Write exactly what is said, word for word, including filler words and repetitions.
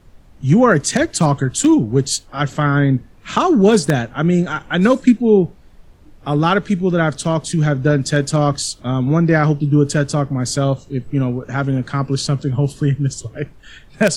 you are a tech talker too, which I find, how was that? I mean, I, I know people, a lot of people that I've talked to have done TED Talks. Um, one day I hope to do a TED Talk myself, if, you know, having accomplished something, hopefully in this life. That's